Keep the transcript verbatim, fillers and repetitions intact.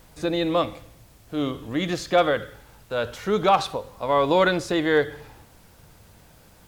Augustinian monk who rediscovered the true gospel of our Lord and Savior